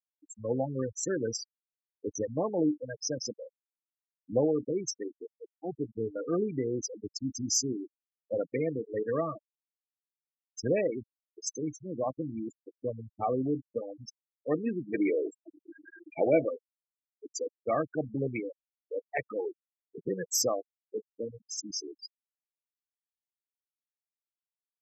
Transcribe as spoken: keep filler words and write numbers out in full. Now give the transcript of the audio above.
It's no longer in service. It's normally inaccessible. Lower Bay Station was opened during the early days of the T T C, but abandoned later on. Today, the station is often used for filming Hollywood films or music videos. However, it's a dark oblivion that echoes within itself when filming ceases.